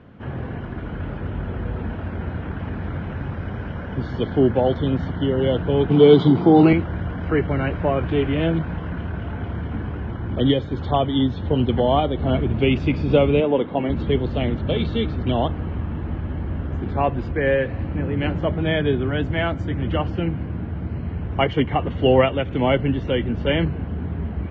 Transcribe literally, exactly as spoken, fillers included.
This is a full Bolton Superior coil conversion four link, three point eight five G B M. And yes, this tub is from Dubai. They come out with V sixes over there. A lot of comments, people saying it's V six, it's not. It's the tub, the spare nearly mounts up in there. There's the res mounts, so you can adjust them. I actually cut the floor out, left them open just so you can see them.